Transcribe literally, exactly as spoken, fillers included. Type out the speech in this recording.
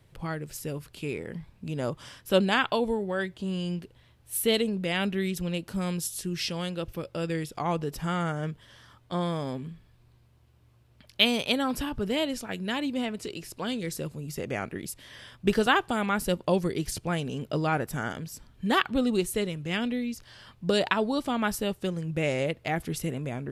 part of self-care, you know. So not overworking, setting boundaries when it comes to showing up for others all the time. Um, and, and on top of that, it's like not even having to explain yourself when you set boundaries, because I find myself over explaining a lot of times, not really with setting boundaries, but I will find myself feeling bad after setting boundaries.